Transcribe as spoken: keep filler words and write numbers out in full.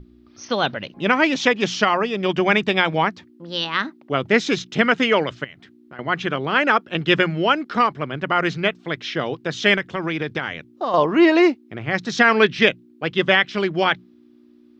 celebrity. You know how you said you're sorry and you'll do anything I want? Yeah? Well, this is Timothy Olyphant. I want you to line up and give him one compliment about his Netflix show, The Santa Clarita Diet. Oh, really? And it has to sound legit, like you've actually what?